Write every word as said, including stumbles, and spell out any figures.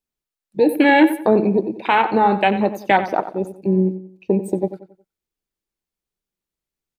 Business und 'n guten Partner und dann hätte ich, glaube ich, auch Lust, 'n Kind zu bekommen.